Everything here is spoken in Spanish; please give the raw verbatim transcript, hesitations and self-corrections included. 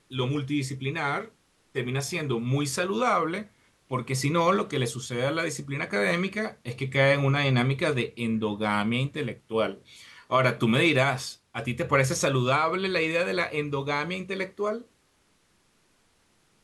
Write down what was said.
lo multidisciplinar termina siendo muy saludable, porque si no, lo que le sucede a la disciplina académica es que cae en una dinámica de endogamia intelectual. Ahora, tú me dirás, ¿a ti te parece saludable la idea de la endogamia intelectual?